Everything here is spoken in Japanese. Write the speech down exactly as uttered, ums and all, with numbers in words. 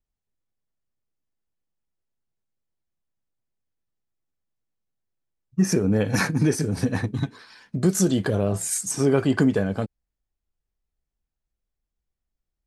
ですよね。ですよね。物理から数学行くみたいな感